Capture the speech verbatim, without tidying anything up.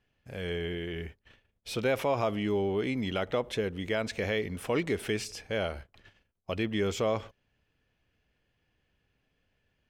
Øh, så derfor har vi jo egentlig lagt op til, at vi gerne skal have en folkefest her, og det bliver så